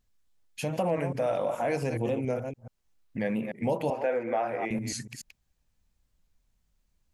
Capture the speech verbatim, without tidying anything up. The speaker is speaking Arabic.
عشان طبعا انت حاجه زي الغوريلا، يعني مطوه هتعمل معاها ايه؟